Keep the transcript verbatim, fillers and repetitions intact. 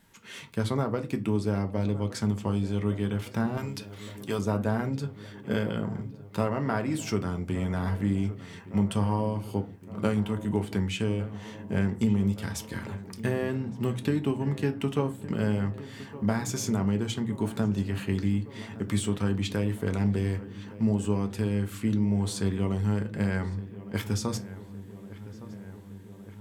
کسان اولی که دوز اول واکسن فایزر رو گرفتند یا زدند تقریبا مریض شدن به یه نحوی، منتها خب اینطور که گفته میشه ایمنی کسب کردن. نکته دومی که دو تا بحث سینمایی داشتم که گفتم دیگه خیلی اپیزودهای بیشتری فعلا به موضوعات فیلم و سریال اینها اختصاص